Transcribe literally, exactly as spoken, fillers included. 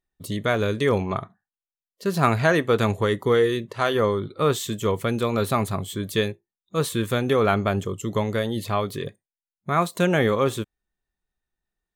击败了六马。这场 Haliburton 回归，他有二十九分钟的上场时间，二十分六篮板九助攻跟一抄截。Miles Turner 有二十